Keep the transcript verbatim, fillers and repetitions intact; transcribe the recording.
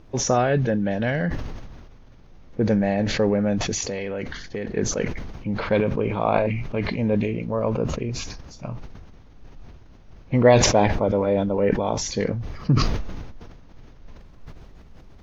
side than men are. The demand for women to stay like fit is like incredibly high, like in the dating world at least. So congrats back, by the way, on the weight loss too.